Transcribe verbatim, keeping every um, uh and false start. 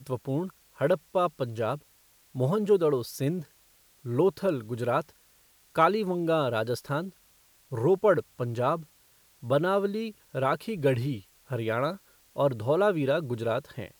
महत्वपूर्ण हड़प्पा पंजाब, मोहनजोदड़ो सिंध, लोथल गुजरात, कालीवंगाँ राजस्थान, रोपड़ पंजाब, बनावली राखीगढ़ी हरियाणा और धौलावीरा गुजरात हैं।